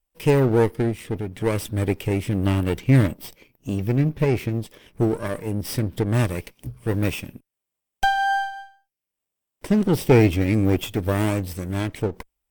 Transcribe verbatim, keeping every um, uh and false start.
care workers should address medication non-adherence, even in patients who are in symptomatic remission. Clinical staging, which divides the natural